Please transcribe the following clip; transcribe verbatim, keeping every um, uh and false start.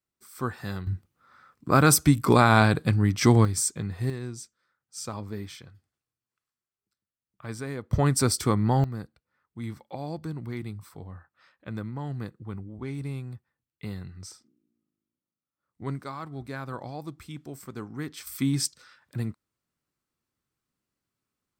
for him. Let us be glad and rejoice in his salvation. Isaiah points us to a moment we've all been waiting for, and the moment when waiting ends. When God will gather all the people for the rich feast and